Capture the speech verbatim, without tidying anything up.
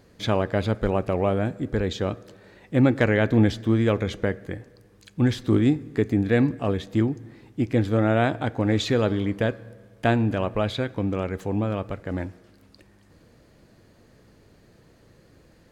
a la casa per la teulada i per això hem encarregat un estudi al respecte. Un estudi que tindrem a l'estiu i que ens donarà a conèixer l'habilitat tant de la plaça com de la reforma de l'aparcament.